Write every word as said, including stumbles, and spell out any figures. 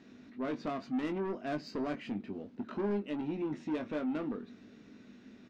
Wrightsoft's Manual S selection tool, the cooling and heating C F M numbers,